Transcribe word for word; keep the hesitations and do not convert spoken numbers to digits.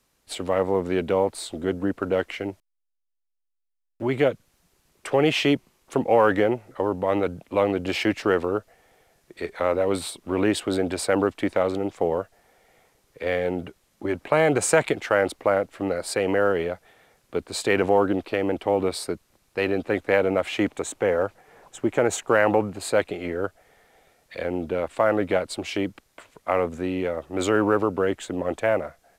survival of the adults, good reproduction. We got twenty sheep from Oregon over on the, along the Deschutes River. It, uh, that was release was in December of two thousand four. And we had planned a second transplant from that same area, but the state of Oregon came and told us that they didn't think they had enough sheep to spare. So we kind of scrambled the second year and uh, finally got some sheep out of the uh, Missouri River breaks in Montana.